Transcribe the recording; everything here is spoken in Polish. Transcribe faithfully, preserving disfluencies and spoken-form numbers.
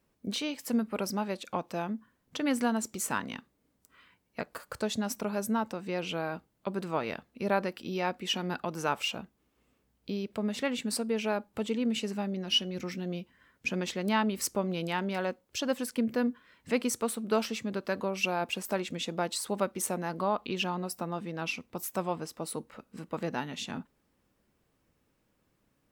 Dzisiaj chcemy porozmawiać o tym, czym jest dla nas pisanie. Jak ktoś nas trochę zna, to wie, że obydwoje, i Radek i ja, piszemy od zawsze. I pomyśleliśmy sobie, że podzielimy się z Wami naszymi różnymi przemyśleniami, wspomnieniami, ale przede wszystkim tym, w jaki sposób doszliśmy do tego, że przestaliśmy się bać słowa pisanego i że ono stanowi nasz podstawowy sposób wypowiadania się.